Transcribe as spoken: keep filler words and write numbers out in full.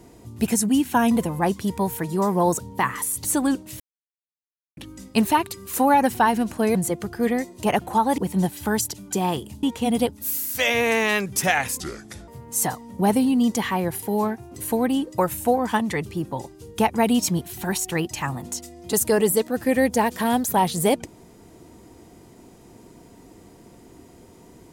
Because we find the right people for your roles fast. Salute. In fact, four out of five employers in ZipRecruiter get a quality within the first day. The candidate. Fantastic. So, whether you need to hire four, forty, or four hundred people, get ready to meet first-rate talent. Just go to ZipRecruiter.com slash zip.